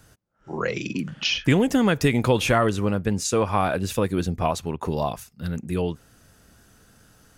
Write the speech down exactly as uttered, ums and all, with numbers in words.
Rage. The only time I've taken cold showers is when I've been so hot, I just feel like it was impossible to cool off. And the old